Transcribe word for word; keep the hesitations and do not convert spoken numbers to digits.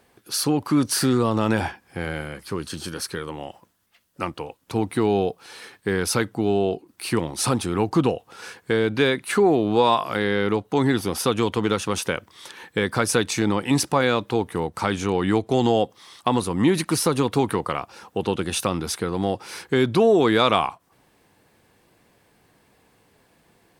早空通穴ね、えー、今日一日ですけれども、なんと東京、えー、最高気温さんじゅうろくど、えー、で今日は、えー、六本木ヒルズのスタジオを飛び出しまして、えー、開催中のインスパイア東京会場横の Amazon ミュージックスタジオ東京からお届けしたんですけれども、えー、どうやら